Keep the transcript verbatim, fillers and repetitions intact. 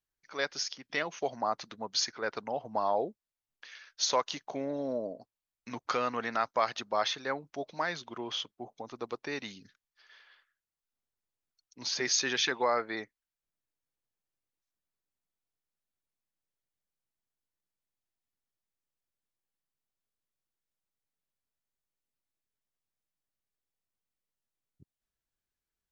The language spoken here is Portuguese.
bicicletas que têm o formato de uma bicicleta normal, só que com no cano ali na parte de baixo ele é um pouco mais grosso por conta da bateria. Não sei se você já chegou a ver.